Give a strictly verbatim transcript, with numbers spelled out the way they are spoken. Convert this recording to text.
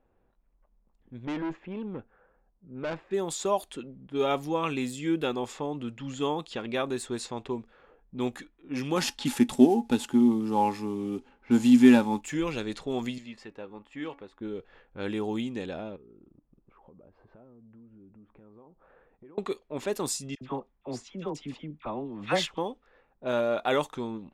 Mais le film m'a fait en sorte d'avoir les yeux d'un enfant de douze ans qui regarde S O S Fantôme. Donc je- moi je kiffais trop parce que genre je, je vivais l'aventure, j'avais trop envie de vivre cette aventure parce que euh, l'héroïne elle a, euh, je crois, bah, c'est ça, hein, douze, douze, quinze ans. Et donc en fait on s'identifiait on s'identifie pardon, vachement euh, alors qu'on